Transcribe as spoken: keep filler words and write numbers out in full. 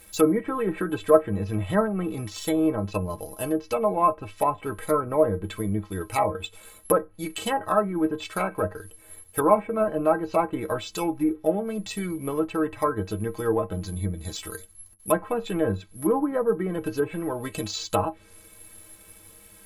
So mutually assured destruction is inherently insane on some level, and it's done a lot to foster paranoia between nuclear powers. But you can't argue with its track record. Hiroshima and Nagasaki are still the only two military targets of nuclear weapons in human history. My question is, will we ever be in a position where we can stop